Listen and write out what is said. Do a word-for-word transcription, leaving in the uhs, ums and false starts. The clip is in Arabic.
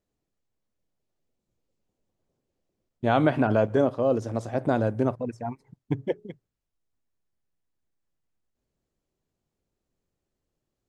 يا عم احنا على قدنا خالص، احنا صحتنا على قدنا خالص يا عم.